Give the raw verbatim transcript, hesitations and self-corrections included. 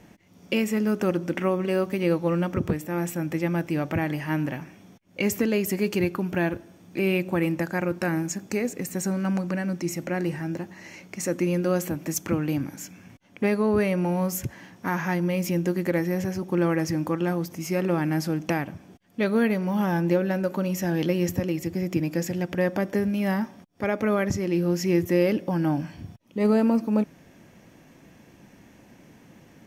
Es el doctor Robledo, que llegó con una propuesta bastante llamativa para Alejandra. Este le dice que quiere comprar eh, cuarenta carrotans, que es, esta es una muy buena noticia para Alejandra, que está teniendo bastantes problemas. Luego vemos a Jaime diciendo que gracias a su colaboración con la justicia lo van a soltar. Luego veremos a Andy hablando con Isabela y esta le dice que se tiene que hacer la prueba de paternidad para probar si el hijo sí es de él o no. Luego vemos cómo el